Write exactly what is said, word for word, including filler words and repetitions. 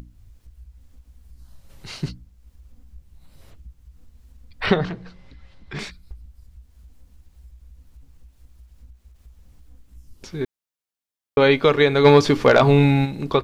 Sí. Tú ahí corriendo como si fueras un, un